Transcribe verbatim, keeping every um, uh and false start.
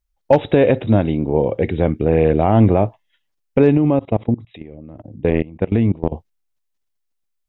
Ofte etna lingvo, ekzemple la angla, plenumas la funkcion de interlingvo.